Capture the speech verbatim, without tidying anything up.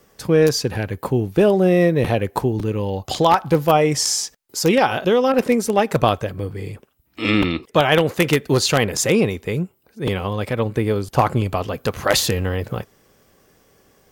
twist. It had a cool villain. It had a cool little plot device. So yeah, there are a lot of things to like about that movie. Mm. But I don't think it was trying to say anything. You know, like I don't think it was talking about like depression or anything like that.